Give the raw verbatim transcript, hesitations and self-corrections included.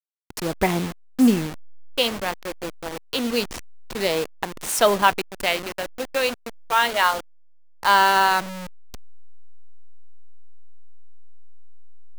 to a brand new Cambra tutorial, in which today I'm so happy to tell you that we're going to try out um,